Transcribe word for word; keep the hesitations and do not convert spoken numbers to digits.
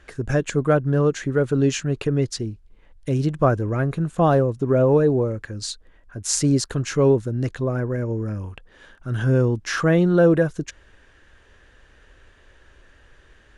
The Petrograd Military Revolutionary Committee, aided by the rank and file of the railway workers, had seized control of the Nikolai Railroad and hurled trainload after trainload